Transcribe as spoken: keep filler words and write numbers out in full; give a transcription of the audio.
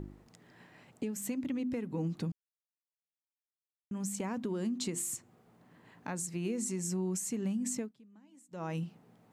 Eu sempre me pergunto, anunciado antes? Às vezes, o silêncio é o que mais dói.